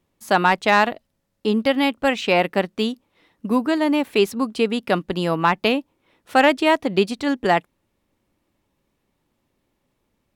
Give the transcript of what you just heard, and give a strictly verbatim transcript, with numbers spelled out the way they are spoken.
સમાચાર ઇન્ટરનેટ પર શેર કરતી ગૂગલ અને ફેસબુક જેવી કંપનીઓ માટે ફરજિયાત ડિજિટલ પ્લેટફોર્મ